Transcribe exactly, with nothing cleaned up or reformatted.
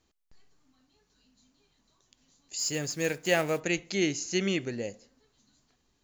всем смертям вопреки из семи блядь